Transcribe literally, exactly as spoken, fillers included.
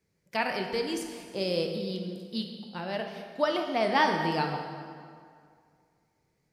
el tenis eh, y, y, a ver, ¿cuál es la edad, digamos?